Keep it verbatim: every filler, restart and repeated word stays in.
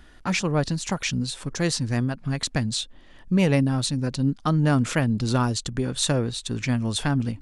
I shall write instructions for tracing them at my expense, merely announcing that an unknown friend desires to be of service to the General's family.